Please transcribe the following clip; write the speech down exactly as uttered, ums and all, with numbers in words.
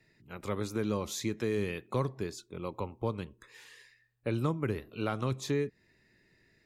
a través de los siete cortes que lo componen. El nombre, La Noche,